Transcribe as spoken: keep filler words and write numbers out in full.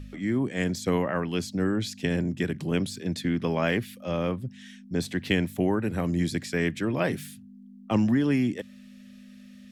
you, and so our listeners can get a glimpse into the life of Mister Ken Ford and how music saved your life. I'm really